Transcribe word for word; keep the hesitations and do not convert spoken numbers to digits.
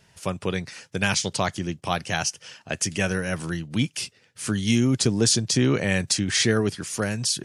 Fun putting the National Talkie League podcast uh, together every week for you to listen to and to share with your friends.